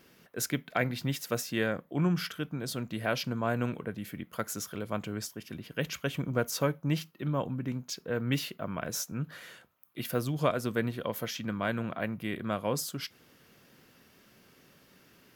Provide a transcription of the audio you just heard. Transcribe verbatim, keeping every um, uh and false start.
Es gibt eigentlich nichts, was hier unumstritten ist und die herrschende Meinung oder die für die Praxis relevante höchstrichterliche Rechtsprechung überzeugt nicht immer unbedingt äh, mich am meisten. Ich versuche also, wenn ich auf verschiedene Meinungen eingehe, immer rauszustellen,